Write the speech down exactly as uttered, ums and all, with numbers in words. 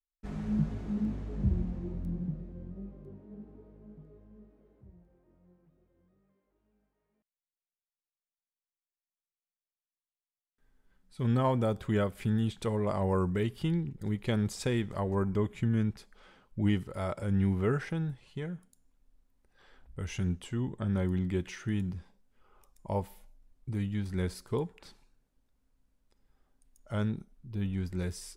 So now that we have finished all our baking, we can save our document with a, a new version here, version two, and I will get rid of the useless sculpt and the useless